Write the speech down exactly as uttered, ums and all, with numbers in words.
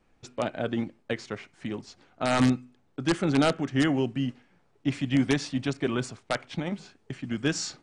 just by adding extra fields. Um, the difference in output here will be if you do this, you just get a list of package names. If you do this,